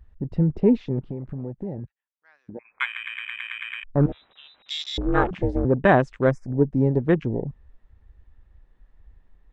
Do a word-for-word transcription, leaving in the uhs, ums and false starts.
The temptation came from within, and not choosing the best rested with the individual.